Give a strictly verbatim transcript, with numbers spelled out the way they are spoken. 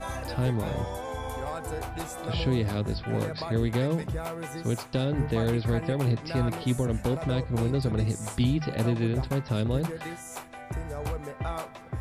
timeline to show you how this works. Here we go. So it's done. There it is right there. I'm going to hit T on the keyboard on both Mac and Windows. I'm going to hit B to edit it into my timeline.